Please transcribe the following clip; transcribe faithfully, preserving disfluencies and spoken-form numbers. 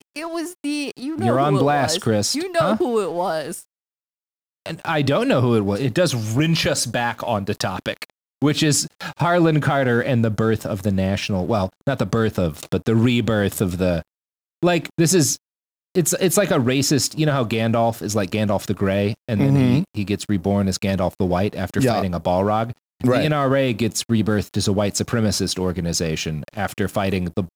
It was the you know. You're on blast, Chris. You know huh? who it was. And I don't know who it was. It does wrench us back onto topic, which is Harlan Carter and the birth of the national. Well, not the birth of, but the rebirth of the. Like this is, it's it's like a racist. You know how Gandalf is like Gandalf the Grey, and then mm-hmm. he, he gets reborn as Gandalf the White after yeah. fighting a Balrog. Right. The N R A gets rebirthed as a white supremacist organization after fighting the